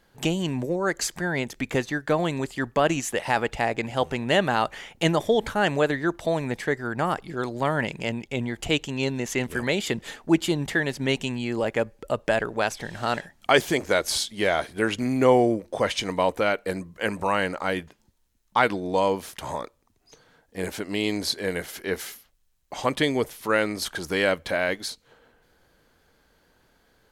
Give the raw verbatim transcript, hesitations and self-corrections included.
gain more experience because you're going with your buddies that have a tag and helping them out. And the whole time, whether you're pulling the trigger or not, you're learning and, and you're taking in this information, yeah. which in turn is making you like a, a better Western hunter. I think that's, yeah, there's no question about that. And, and Brian, I, I love to hunt. And if it means, and if, if hunting with friends, cause they have tags,